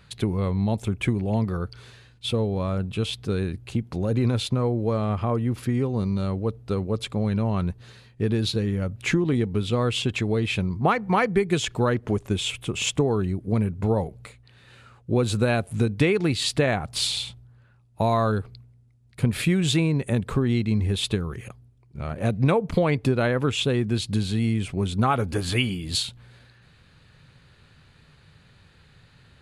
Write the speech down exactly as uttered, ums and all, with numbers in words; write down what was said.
to a month or two longer. So uh, just uh, keep letting us know uh, how you feel and uh, what uh, what's going on. It is a uh, truly a bizarre situation. My my biggest gripe with this st- story when it broke was that the daily stats are confusing and creating hysteria. Uh, at no point did I ever say this disease was not a disease.